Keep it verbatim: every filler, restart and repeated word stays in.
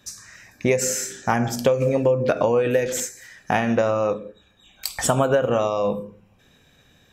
Yes, I'm talking about the O L X and uh, some other uh,